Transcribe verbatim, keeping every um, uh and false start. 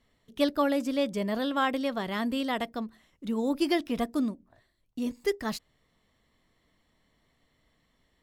Medical കോളേജിലെ general വാർഡിലെ വരാന്തയിലടക്കം രോഗികൾ കിടക്കുന്നു. എന്ത് കഷ്ട